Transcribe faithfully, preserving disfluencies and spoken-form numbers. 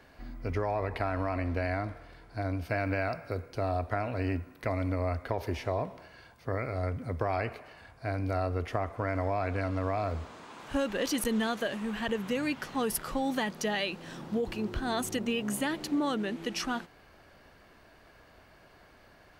The driver came running down and found out that uh, apparently he'd gone into a coffee shop for a, a break, and uh, the truck ran away down the road. Herbert is another who had a very close call that day, walking past at the exact moment the truck